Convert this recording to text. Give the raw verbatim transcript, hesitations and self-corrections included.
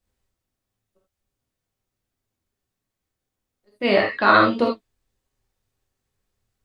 यार काम तो